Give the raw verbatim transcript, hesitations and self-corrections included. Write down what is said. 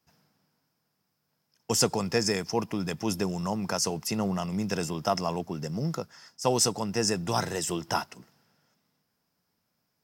O să conteze efortul depus de un om ca să obțină un anumit rezultat la locul de muncă? Sau o să conteze doar rezultatul?